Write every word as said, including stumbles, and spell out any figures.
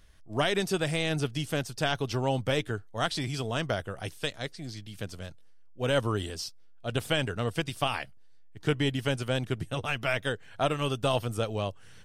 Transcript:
right into the hands of defensive tackle Jerome Baker, or actually he's a linebacker. I think actually he's a defensive end, whatever he is, a defender, number fifty-five. It could be a defensive end, could be a linebacker. I don't know the Dolphins that well.